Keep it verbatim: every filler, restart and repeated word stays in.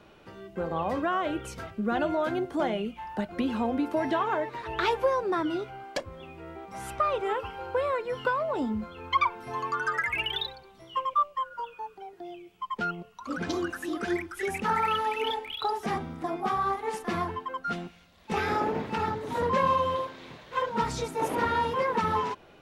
Well, all right. Run along and play, but be home before dark. I will, Mummy. Spider, where are you going? The teensy weensy spider goes up the water spout. Down comes the rain and washes the spider out.